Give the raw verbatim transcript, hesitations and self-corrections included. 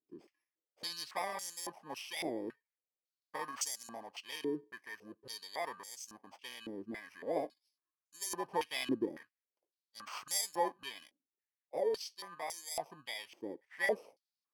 When you call off my show thirty-seven minutes later, because we paid a lot of this, you can stand there as long as you want, you gotta click on the bell. And smell goat dinner. Always swing by your often does for Chef